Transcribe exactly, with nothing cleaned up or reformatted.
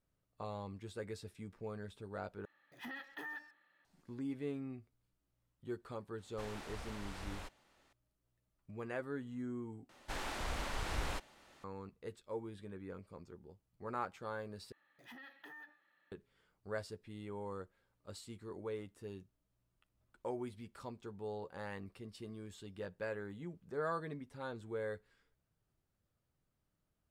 Um, just, I guess, a few pointers to wrap it up. Leaving your comfort zone isn't easy. Whenever you own, it's always going to be uncomfortable. We're not trying to say a recipe or a secret way to always be comfortable and continuously get better. You, there are going to be times where